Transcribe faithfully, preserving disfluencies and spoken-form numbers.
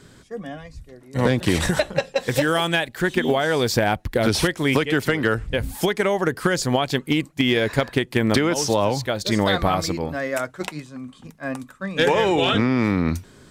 Sure, man. I scared you. Oh, thank you. If you're on that Cricket wireless app, uh, just quickly flick your finger. It. Yeah, flick it over to Chris and watch him eat the uh, cupcake in the Do most it slow. disgusting this way possible. I'm eating, uh, cookies and and cream. Whoa! Mm.